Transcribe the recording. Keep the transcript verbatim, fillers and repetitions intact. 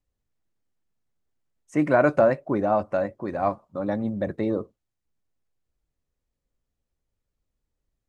Sí, claro, está descuidado, está descuidado, no le han invertido.